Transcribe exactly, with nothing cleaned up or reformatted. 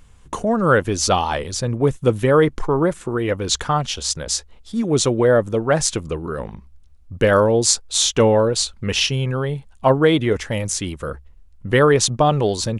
corner of his eyes and with the very periphery of his consciousness, he was aware of the rest of the room. Barrels, stores, machinery, a radio transceiver, various bundles and